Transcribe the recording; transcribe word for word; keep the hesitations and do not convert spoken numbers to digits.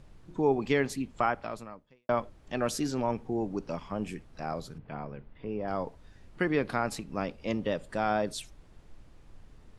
pool with guaranteed five thousand dollars payout, and our season-long pool with a one hundred thousand dollars payout. Premium content like in-depth guides,